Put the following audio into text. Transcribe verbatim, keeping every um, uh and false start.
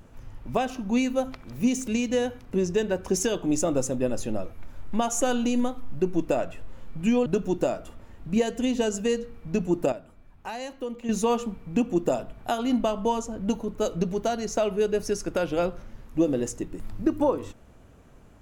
Vasco Guiva, vice-líder, presidente da terceira Comissão da Assembleia Nacional. Marçal Lima, deputado. Duol, deputado. Beatriz Azevedo, deputado. Ayrton Crisóstomo, deputado. Arlindo Barbosa, deputado, e Salveiro deve ser secretário-geral do M L S T P. Depois,